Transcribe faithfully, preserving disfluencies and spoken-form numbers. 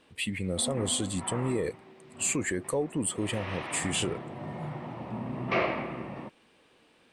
批评了上个世纪中叶数学高度抽象化的趋势。